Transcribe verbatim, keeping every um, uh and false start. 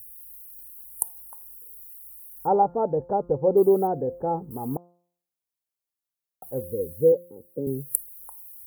Alafa deka tefododo na deka mama eve ve atọ.